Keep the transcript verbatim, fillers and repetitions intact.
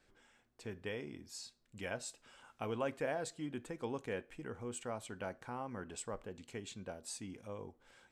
today's guest, I would like to ask you to take a look at peter hostrasser dot com or disrupt education dot co.